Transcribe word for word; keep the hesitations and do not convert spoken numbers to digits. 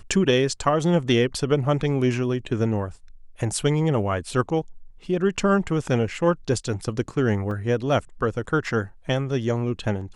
two days Tarzan of the Apes had been hunting leisurely to the north, and swinging in a wide circle, he had returned to within a short distance of the clearing where he had left Bertha Kircher and the young lieutenant.